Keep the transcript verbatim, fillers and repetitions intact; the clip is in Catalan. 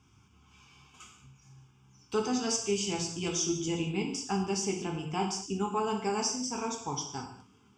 Totes les queixes i els suggeriments han de ser tramitats i no poden quedar sense resposta.